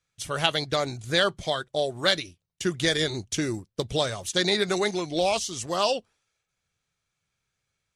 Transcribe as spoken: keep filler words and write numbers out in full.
for having done their part already to get into the playoffs. They need a New England loss as well.